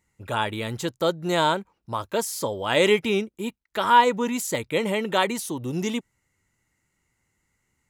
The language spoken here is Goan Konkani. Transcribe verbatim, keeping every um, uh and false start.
गाडयांच्या तज्ञान म्हाका सवाय रेटीन एक काय बरी सेकंड हॅंड गाडी सोदून दिली.